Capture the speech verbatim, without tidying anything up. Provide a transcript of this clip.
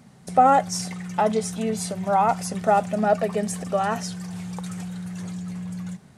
spots, I just used some rocks and propped them up against the glass.